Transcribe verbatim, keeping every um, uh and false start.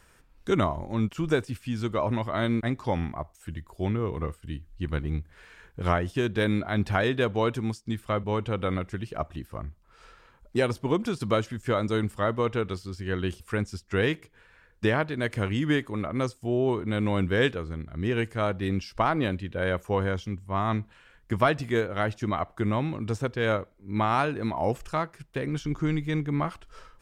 Genau, und zusätzlich fiel sogar auch noch ein Einkommen ab für die Krone oder für die jeweiligen Reiche, denn ein Teil der Beute mussten die Freibeuter dann natürlich abliefern. Ja, das berühmteste Beispiel für einen solchen Freibeuter, das ist sicherlich Francis Drake. Der hat in der Karibik und anderswo in der neuen Welt, also in Amerika, den Spaniern, die da ja vorherrschend waren, gewaltige Reichtümer abgenommen. Und das hat er mal im Auftrag der englischen Königin gemacht.